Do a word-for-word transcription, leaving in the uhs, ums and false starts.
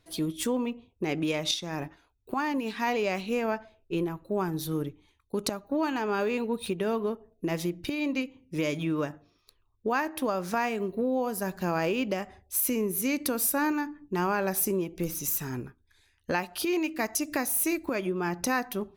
kiuchumi na biashara, kwani hali ya hewa inakuwa nzuri. Kutakuwa na mawingu kidogo na vipindi vya jua. Watu wavae nguo za kawaida, si nzito sana na wala si nyepesi sana. Lakini katika siku ya Jumatatu